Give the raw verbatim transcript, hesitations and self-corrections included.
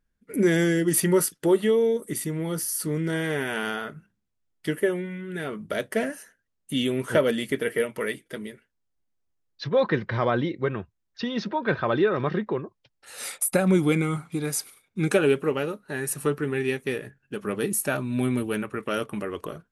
Eh, hicimos pollo, hicimos una, creo que era una vaca y un O- jabalí que trajeron por ahí también. Supongo que el jabalí, bueno, sí, supongo que el jabalí era lo más rico, ¿no? Está muy bueno, vieras. Nunca lo había probado. eh, Ese fue el primer día que lo probé. Está muy, muy bueno preparado con barbacoa.